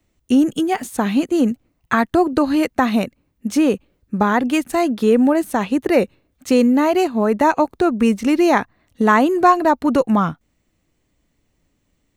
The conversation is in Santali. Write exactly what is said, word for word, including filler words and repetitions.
ᱤᱧ ᱤᱧᱟᱹᱜ ᱥᱟᱸᱦᱮᱫ ᱤᱧ ᱟᱴᱚᱠ ᱫᱚᱦᱚᱭᱮᱫ ᱛᱟᱦᱮᱸᱫ ᱡᱮ ᱵᱟᱨ ᱜᱮᱥᱟᱭ ᱜᱮ ᱢᱚᱬᱮ ᱥᱟᱹᱦᱤᱛ ᱨᱮ ᱪᱮᱱᱱᱟᱭ ᱨᱮ ᱦᱚᱭᱫᱟᱜ ᱚᱠᱛᱚ ᱵᱤᱡᱽᱞᱤ ᱨᱮᱭᱟᱜ ᱞᱟᱭᱤᱱ ᱵᱟᱝ ᱨᱟᱹᱯᱩᱫᱚᱜ ᱢᱟ ᱾